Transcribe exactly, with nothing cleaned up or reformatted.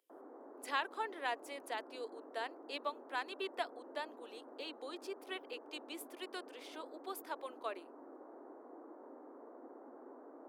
ঝাড়খণ্ড রাজ্যের জাতীয় উদ্যান এবং প্রাণীবিদ্যা উদ্যানগুলি এই বৈচিত্র্যের একটি বিস্তৃত দৃশ্য উপস্থাপন করে।